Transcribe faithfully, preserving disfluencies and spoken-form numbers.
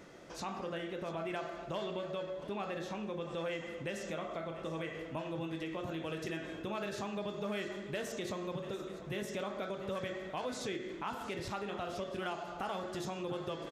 সাম্প্রদায়িকতাবাদীরা দলবদ্ধ, তোমাদের সংঘবদ্ধ হয়ে দেশকে রক্ষা করতে হবে। বঙ্গবন্ধু যে কথাটি বলেছিলেন, তোমাদের সংঘবদ্ধ হয়ে দেশকে সংঘবদ্ধ দেশকে রক্ষা করতে হবে। অবশ্যই আজকের স্বাধীনতার শত্রুরা তারা হচ্ছে সংঘবদ্ধ।